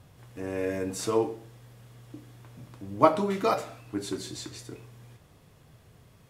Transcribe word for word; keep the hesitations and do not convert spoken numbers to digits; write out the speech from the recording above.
And so what do we got with such a system?